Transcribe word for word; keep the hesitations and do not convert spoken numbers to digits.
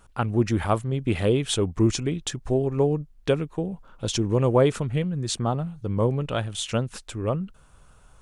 And would you have me behave so brutally to poor Lord Delacour as to run away from him in this manner the moment I have strength to run?